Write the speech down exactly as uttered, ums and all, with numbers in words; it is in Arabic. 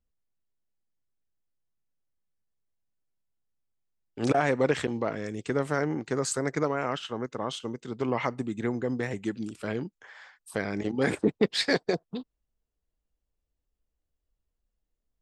لا هيبقى رخم بقى يعني كده، فاهم كده؟ اصل انا كده معايا عشرة متر، عشرة متر دول لو حد بيجريهم جنبي هيجيبني، فاهم؟ فيعني ما